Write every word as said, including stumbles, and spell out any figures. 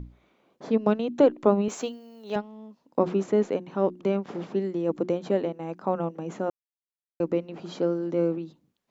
he monitored promising young officers and helped them fulfil their potential and I count on myself a beneficiary